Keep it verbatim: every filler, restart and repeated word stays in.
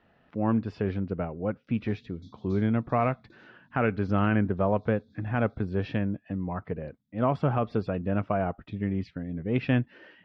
informed decisions about what features to include in a product, how to design and develop it, and how to position and market it. It also helps us identify opportunities for innovation